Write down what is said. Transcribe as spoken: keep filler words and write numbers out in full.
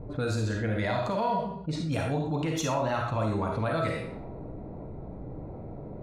So is there going to be alcohol? He said, yeah, we'll, we'll get you all the alcohol you want. I'm like, okay.